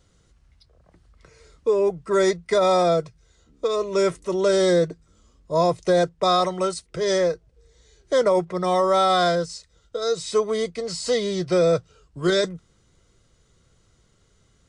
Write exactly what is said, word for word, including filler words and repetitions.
Oh, great God, uh, lift the lid off that bottomless pit and open our eyes uh, so we can see the red